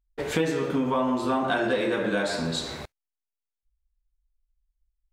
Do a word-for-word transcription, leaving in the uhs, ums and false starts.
Facebook ünvanımızdan əldə edə bilərsiniz.